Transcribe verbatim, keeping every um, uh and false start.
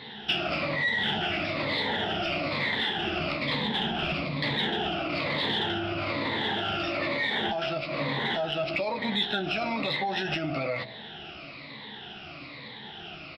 А за второто дистанционно да сложа джемпера.